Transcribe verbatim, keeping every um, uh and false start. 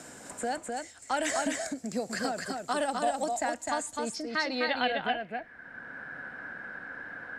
Ara, ara, yok artık. Araba, Araba otel, otel, pasta için her yeri aradı. aradı.